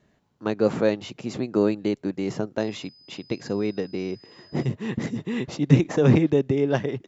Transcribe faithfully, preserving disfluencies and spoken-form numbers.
my girlfriend she keeps me going day to day sometimes she she takes away the day she takes away the daylight